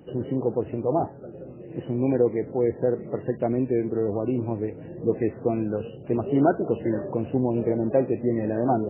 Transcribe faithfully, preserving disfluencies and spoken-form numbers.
Es un cinco por ciento más. Es un número que puede ser perfectamente dentro de los guarismos de lo que son los temas climáticos y el consumo incremental que tiene la demanda.